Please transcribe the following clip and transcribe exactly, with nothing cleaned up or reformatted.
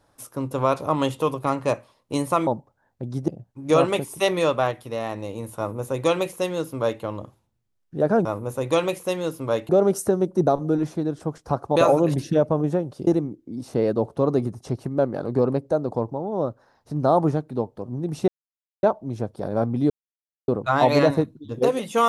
sıkıntı var ama işte o da kanka insan Tamam. Ya gidip ne görmek yapacak? istemiyor belki de yani insan. Mesela görmek istemiyorsun belki onu. Ya kanka Sen mesela görmek istemiyorsun belki. görmek istemek değil. Ben böyle şeyleri çok takmam. Ya Biraz onun bir şey yapamayacaksın ki. Derim şeye doktora da gidip çekinmem yani. Görmekten de korkmam ama şimdi ne yapacak ki doktor? Şimdi bir şey yapmayacak yani. Ben biliyorum. daha Ameliyat yani. etmeyecek. Tabii şu